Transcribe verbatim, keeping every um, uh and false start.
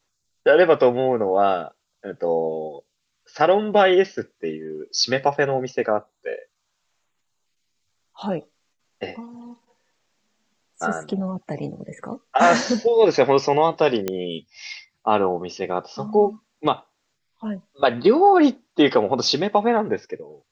やればと思うのは、えっと、サロンバイ S っていう締めパフェのお店があって、はい。え、ああ、すすきあの、のあたりのですか？あ、そうですね、ほんとそのあたりにあるお店があって、そこ、あまあ、あ、はい。まあ、料理っていうかもうほんと締めパフェなんですけど、